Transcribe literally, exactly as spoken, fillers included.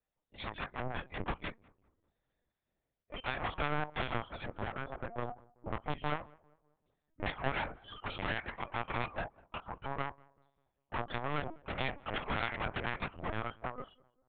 Sensiblemente impossibile. Ustedes buscaron esos ejemplares de oficio mejores, pues se vayan a encontrar trabajo a futuro, continúen también a mejorar y mantener la comunidad de los pueblos.